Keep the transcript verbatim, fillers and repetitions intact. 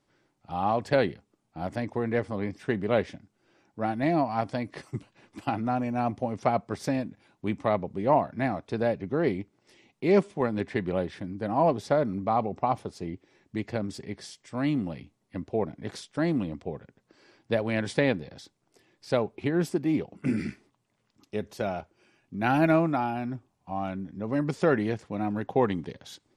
I'll tell you, I think we're definitely in tribulation. Right now, I think by ninety-nine point five percent, we probably are. Now, to that degree, if we're in the tribulation, then all of a sudden, Bible prophecy becomes extremely important, extremely important that we understand this. So here's the deal. It's uh, nine oh nine on November thirtieth when I'm recording this.